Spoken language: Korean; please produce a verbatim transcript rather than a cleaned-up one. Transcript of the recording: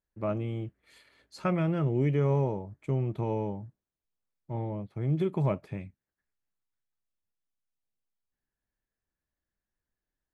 많이 사면은 오히려 좀 더, 어, 더 힘들 것 같아.